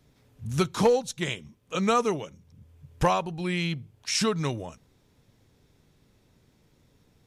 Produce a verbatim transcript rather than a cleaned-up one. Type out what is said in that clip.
The Colts game, another one, probably shouldn't have won.